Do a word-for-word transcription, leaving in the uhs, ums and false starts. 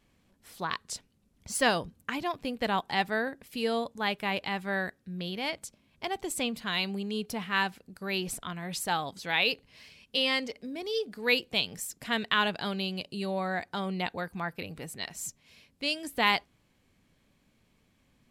flat. So I don't think that I'll ever feel like I ever made it. And at the same time, we need to have grace on ourselves, right? And many great things come out of owning your own network marketing business. Things that